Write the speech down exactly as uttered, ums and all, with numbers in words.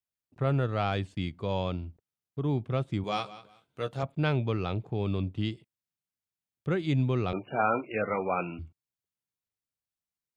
พระนารายณ์สี่กรรูปพระศิวะประทับนั่งบนหลังโคนนทิพระอินทร์บนหลังช้างเอราวัณ